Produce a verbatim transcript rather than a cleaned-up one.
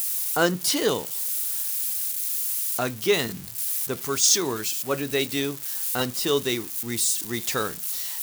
until, again, the pursuers, what do they do? Until they re return.